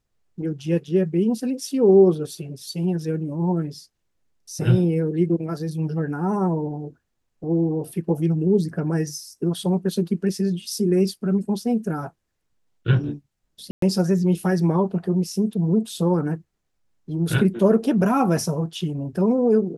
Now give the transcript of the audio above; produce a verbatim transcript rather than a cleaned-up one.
Meu dia a dia é bem silencioso, assim, sem as reuniões, sem eu ligo às vezes um jornal ou fico ouvindo música, mas eu sou uma pessoa que precisa de silêncio para me concentrar. E o silêncio às vezes me faz mal porque eu me sinto muito só, né? E o escritório quebrava essa rotina. Então eu